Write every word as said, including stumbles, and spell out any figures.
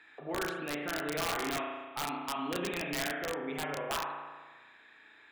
worse than they currently are. You know, I'm, I'm living in America where we have a lot